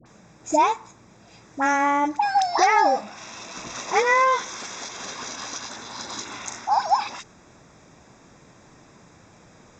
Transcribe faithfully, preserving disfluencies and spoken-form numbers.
set, and go! Ah.